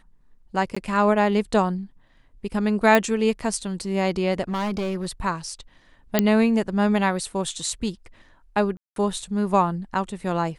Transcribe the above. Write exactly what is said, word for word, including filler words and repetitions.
Like a coward, I lived on, becoming gradually accustomed to the idea that my day was past, but knowing that the moment I was forced to speak, I would be forced to move on, out of your life.